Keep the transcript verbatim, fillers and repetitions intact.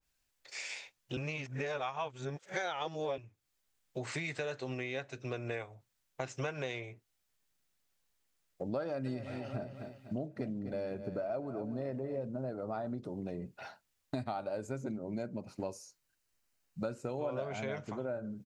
النية دي هي الحافظ فيها عموا، وفي ثلاث أمنيات تتمناهم، هتتمنى إيه؟ والله يعني ممكن آه، تبقى اول امنيه ليا ان انا يبقى معايا مية امنيه على اساس ان الامنيات ما تخلص. بس هو هو ده لا، مش هينفع. هنعتبرها إن-